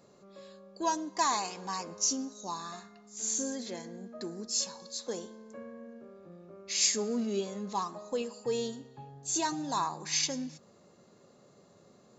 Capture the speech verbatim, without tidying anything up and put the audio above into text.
冠盖满京华，斯人独憔悴。蜀云往恢恢，将老身